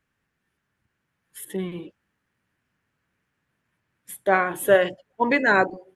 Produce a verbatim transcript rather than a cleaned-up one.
Sim, está certo. Combinado.